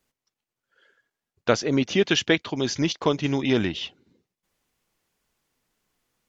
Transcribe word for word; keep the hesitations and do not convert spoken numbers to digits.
Das emittierte Spektrum ist nicht kontinuierlich.